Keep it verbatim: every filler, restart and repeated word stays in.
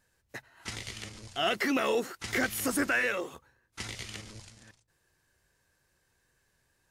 悪魔を復活させたよ。